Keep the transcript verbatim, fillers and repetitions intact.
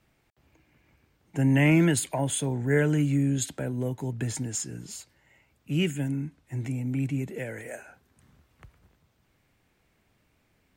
The name is also rarely used by local businesses, even in the immediate area.